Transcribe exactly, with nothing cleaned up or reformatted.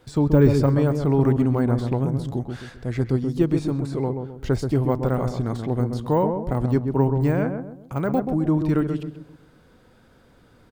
Jsou tady sami a celou rodinu mají na Slovensku. Takže to dítě by se muselo přestěhovat teda asi na Slovensko, pravděpodobně, anebo půjdou ty rodiče.